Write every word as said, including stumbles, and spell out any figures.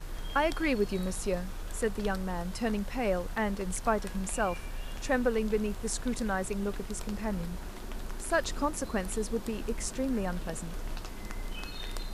I agree with you, monsieur, said the young man, turning pale and, in spite of himself, trembling beneath the scrutinizing look of his companion. Such consequences would be extremely unpleasant.